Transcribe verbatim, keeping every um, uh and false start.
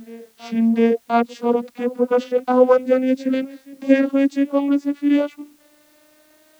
শিন্দে আজ শরৎকে প্রকাশ্যে আহ্বান জানিয়েছিলেন, বের হয়েছে কংগ্রেসে ফিরে আসুন।